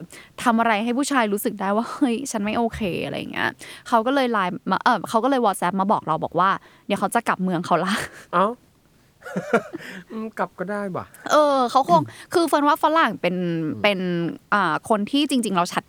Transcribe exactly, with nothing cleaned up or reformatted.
ทำอะไรให้ผู้ชายรู้สึกได้ว่าเฮ้ยฉันไม่โอเคอะไรอย่างเงี้ยเขาก็เลยไลน์มาเออเขาก็เลย WhatsApp มาบอกเราบอกว่าเดี๋ยวเขาจะกลับเมืองเขาละเอ้ากลับก็ได้ป่ะเออเขาคงคือเฟิร์นว่าฝรั่งเป็นเป็นอ่าคนที่จริงๆเราชัด